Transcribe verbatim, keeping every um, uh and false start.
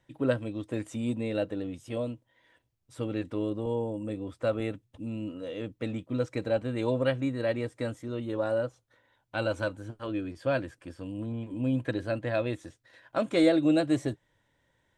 películas, me gusta el cine, la televisión. Sobre todo me gusta ver mm, eh, películas que traten de obras literarias que han sido llevadas a las artes audiovisuales, que son muy, muy interesantes a veces, aunque hay algunas decepciones